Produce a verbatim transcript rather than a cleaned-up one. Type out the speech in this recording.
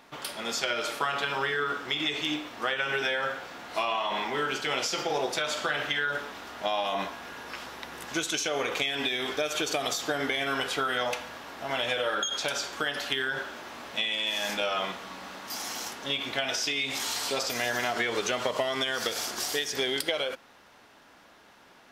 And this has front and rear media heat right under there. Um, we were just doing a simple little test print here, um, just to show what it can do. That's just on a scrim banner material. I'm going to hit our test print here, and, um, and you can kind of see, Justin may or may not be able to jump up on there, but basically we've got a